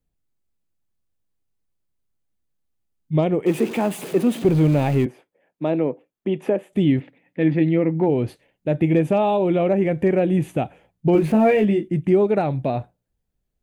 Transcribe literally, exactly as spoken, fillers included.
Mano, ese cast, esos personajes, mano, Pizza Steve, el señor Goss, la tigresa voladora gigante realista, Bolsa Belly y Tío Grampa.